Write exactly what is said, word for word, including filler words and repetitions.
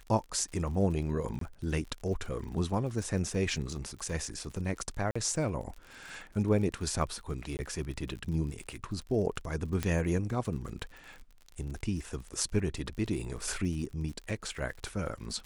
Box in a Morning Room, Late Autumn, was one of the sensations and successes of the next Paris Salon, and when it was subsequently exhibited at Munich it was bought by the Bavarian government, in the teeth of the spirited bidding of three meat extract firms.